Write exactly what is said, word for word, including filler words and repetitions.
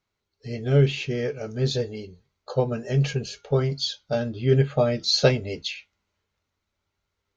They now share a mezzanine, common entrance points and unified signage.